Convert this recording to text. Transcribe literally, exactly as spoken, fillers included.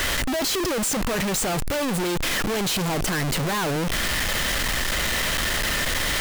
but she did support herself bravely when she had time to rally.